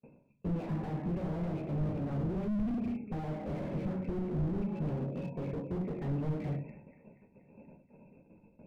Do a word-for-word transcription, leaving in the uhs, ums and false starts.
y a partir ahora de este mes de noviembre, cada esos fluidos, este, esos fluidos también